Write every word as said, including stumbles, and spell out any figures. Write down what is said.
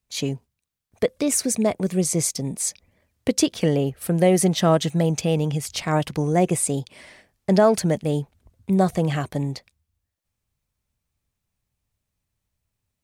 statue. But this was met with resistance, particularly from those in charge of maintaining his charitable legacy, and ultimately, nothing happened.